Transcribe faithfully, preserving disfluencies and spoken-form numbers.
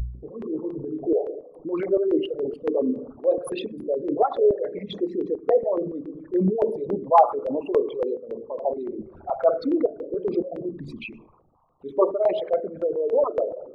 Вы выходите далеко. Мы уже говорили, что, что там в сосчитывается один-два человека, а физическая сила человек пять может быть, эмоции, ну двадцать, там, ну сорок человек по, по времени. А картинка, это уже могут быть тысячи. То есть просто раньше картинка была дорого,